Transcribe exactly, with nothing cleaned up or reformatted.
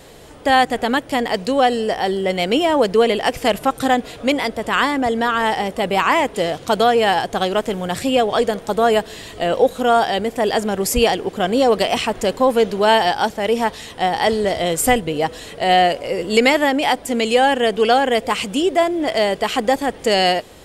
تتمكن الدول النامية والدول الأكثر فقرا من أن تتعامل مع تبعات قضايا التغيرات المناخية وأيضا قضايا أخرى مثل الأزمة الروسية الأوكرانية وجائحة كوفيد وآثارها السلبية. لماذا مئة مليار دولار تحديدا؟ تحدثت